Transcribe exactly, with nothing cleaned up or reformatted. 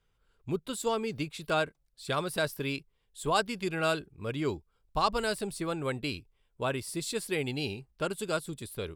ముత్తుస్వామి దీక్షితార్, శ్యామశాస్త్రి, స్వాతి తిరునాల్ మరియు పాపనాశం శివన్ వంటి వారి శిష్య శ్రేణిని తరచుగా సూచిస్తారు.